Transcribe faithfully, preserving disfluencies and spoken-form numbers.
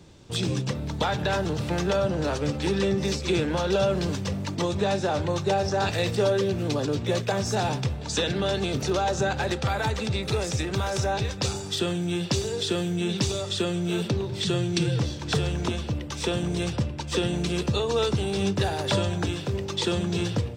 Pàdánù fún lọ́rùn, I've been killing this game ọlọ́run. Mo Gaza, mo Gaza, ẹjọ́ rírun, I no get answer. Send money to Aza, I dey para gidi gan say Maza. Shonye, shonye, shonye, shonye, shonye, shonye, shonye, owó mi dà, shonye, shonye.